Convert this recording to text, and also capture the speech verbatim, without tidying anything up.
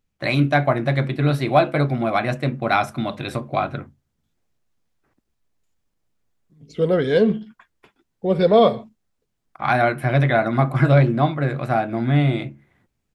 treinta cuarenta capítulos igual, pero como de varias temporadas, como tres o cuatro. Suena bien. ¿Cómo se llamaba? Ah, la verdad, fíjate que ahora no me acuerdo del nombre, o sea, no me...